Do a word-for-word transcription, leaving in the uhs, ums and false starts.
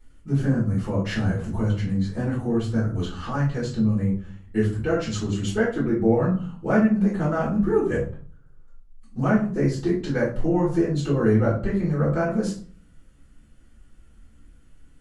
The family fought shy of the questionings, and of course that was high testimony. If the Duchess was respectably born, why didn't they come out and prove it? Why didn't they stick to that poor thin story about picking her up out of a